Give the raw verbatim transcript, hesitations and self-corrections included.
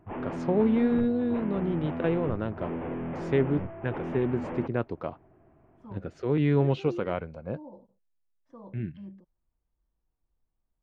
なんかそういうのに似たような、なんかあの、生物なんか生物的なとか、なんかそうそう。いう面白さがあるんだね。そういうのを、そうう、ん。えっと、